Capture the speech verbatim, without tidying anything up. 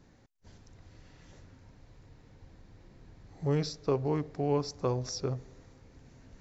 мы с тобой по остался